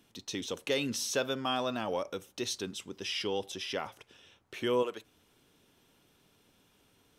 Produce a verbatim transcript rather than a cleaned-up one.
fifty-two. So I've gained seven mile an hour of distance with the shorter shaft, purely because